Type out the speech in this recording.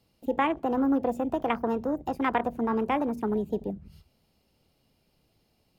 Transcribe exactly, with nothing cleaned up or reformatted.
Tenemos muy presente que la juventud es una parte fundamental de nuestro municipio.